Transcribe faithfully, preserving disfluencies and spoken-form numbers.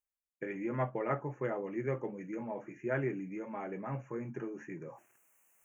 El idioma polaco fue abolido como idioma oficial y el idioma alemán fue introducido.